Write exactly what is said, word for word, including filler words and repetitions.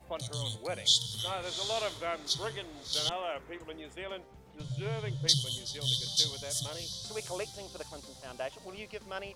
fund her own wedding. No, there's a lot of um, brigands and other people in New Zealand, deserving people in New Zealand that could do with that money. So we're collecting for the Clinton Foundation. Will you give money